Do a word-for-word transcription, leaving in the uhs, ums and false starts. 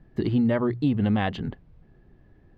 that he never even imagined.